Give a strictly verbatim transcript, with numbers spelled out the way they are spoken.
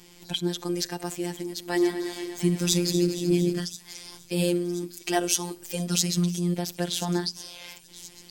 personas con discapacidad en España, ciento seis mil quinientas. Eh, claro, son ciento seis mil quinientas personas